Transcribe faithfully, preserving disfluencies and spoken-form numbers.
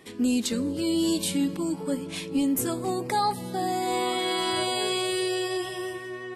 你终于一去不回，远走高飞。